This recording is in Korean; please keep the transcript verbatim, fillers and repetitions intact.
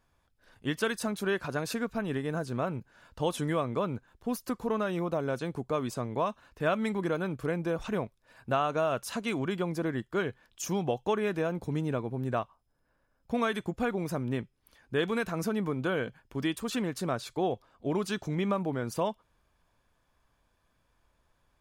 일자리 창출이 가장 시급한 일이긴 하지만 더 중요한 건 포스트 코로나 이후 달라진 국가 위상과 대한민국이라는 브랜드의 활용, 나아가 차기 우리 경제를 이끌 주 먹거리에 대한 고민이라고 봅니다. 콩아이디 구팔공삼 님, 네 분의 당선인분들 부디 초심 잃지 마시고 오로지 국민만 보면서